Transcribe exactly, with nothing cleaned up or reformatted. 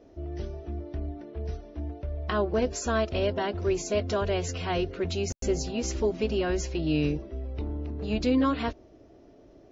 Our website airbag reset dot S K produces useful videos for you. You do not have